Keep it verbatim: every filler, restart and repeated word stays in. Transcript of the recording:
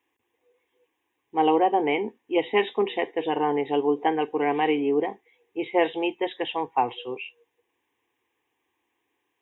Malauradament, hi ha certs conceptes erronis al voltant del programari lliure i certs mites que són falsos.